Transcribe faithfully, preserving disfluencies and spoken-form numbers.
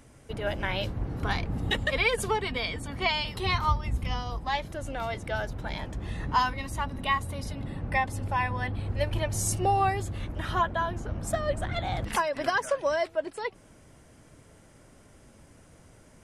We do at night, but it is what it is, okay? Can't always go. Life doesn't always go as planned. Uh, we're gonna stop at the gas station, grab some firewood, and then we can have s'mores and hot dogs. I'm so excited. All right, we got some wood, but it's like